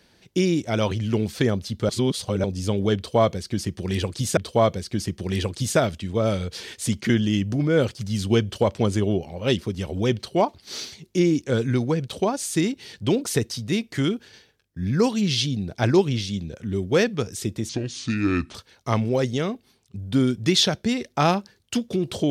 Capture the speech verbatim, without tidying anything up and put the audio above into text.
Et alors, ils l'ont fait un petit peu à sauce, là, en disant Web trois parce que c'est pour les gens qui savent, trois parce que c'est pour les gens qui savent, tu vois. Euh, c'est que les boomers qui disent Web trois point zéro. En vrai, il faut dire Web trois. Et euh, le Web trois, c'est donc cette idée que l'origine, à l'origine, le Web, c'était censé être un moyen de, d'échapper à tout contrôle